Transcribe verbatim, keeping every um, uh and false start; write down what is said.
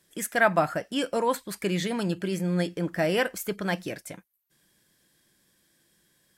из Карабаха и распуск режима непризнанной эн ка эр в Степанакерте.